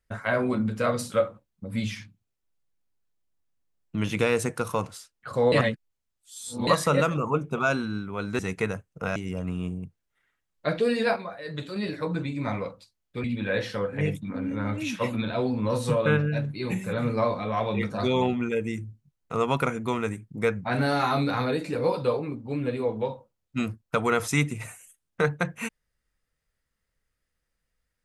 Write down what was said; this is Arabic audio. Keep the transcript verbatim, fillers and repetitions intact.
احاول بتاع بس لا مفيش. مش جاية سكة خالص. خالص. يعني ليها واصلا حاجات. لما قلت بقى لوالدتي زي كده يعني. هتقول لي لا، ما- بتقول لي الحب بيجي مع الوقت، تقول لي بالعشره والحاجات دي، ما ما فيش حب من اول نظره ولا مش عارف ايه والكلام اللي هو العبط بتاعكم ده. الجملة دي، انا بكره الجملة دي بجد. انا عم عملت لي عقده ام الجمله دي والله. مم. طب ونفسيتي؟